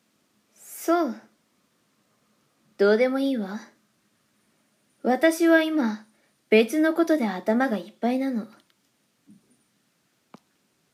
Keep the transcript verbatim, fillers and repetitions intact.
そう。どうでもいいわ。私は今、別のことで頭がいっぱいなの。